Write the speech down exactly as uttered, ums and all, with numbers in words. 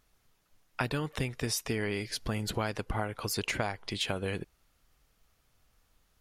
I don't think this theory explains why the particles attract each other.